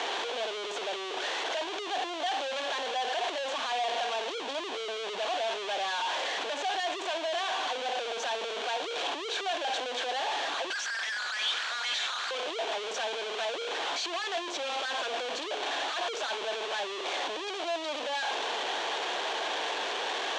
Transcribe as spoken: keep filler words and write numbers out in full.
ನೆರವೇರಿಸಿದರು. ಸಮಿತಿ ವತಿಯಿಂದ ದೇವಸ್ಥಾನದ ಕಟ್ಟಡ ಸಹಾಯಾರ್ಥವಾಗಿ ದೇಣಿಗೆ ನೀಡಿದ ರವಿವರ ಬಸವರಾಜ ಸಂಗರ ಐವತ್ತೊಂದು ಸಾವಿರ ರೂಪಾಯಿ, ಈಶ್ವರ್ ಲಕ್ಷ್ಮೇಶ್ವರ ಐದು ಸಾವಿರ ರೂಪಾಯಿ, ಕೋಟಿ ಐದು ಸಾವಿರ ರೂಪಾಯಿ, ಶಿವಾನಂದ್ ಶಿವಪ್ಪ ಸಂತೋಜಿ ಹತ್ತು ಸಾವಿರ ರೂಪಾಯಿ ದೇಣಿಗೆ ನೀಡಿದ